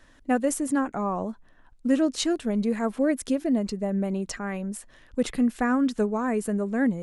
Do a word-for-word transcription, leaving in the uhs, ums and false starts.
Now this is not all. Little children do have words given unto them many times, which confound the wise and the learned.